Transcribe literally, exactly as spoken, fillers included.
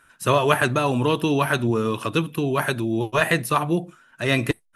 سواء واحد بقى ومراته، واحد وخطيبته، واحد وواحد صاحبه، ايا كان.